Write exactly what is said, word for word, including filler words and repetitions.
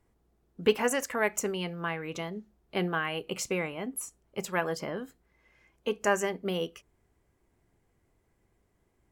because it's correct to me in my region, in my experience, it's relative. It doesn't make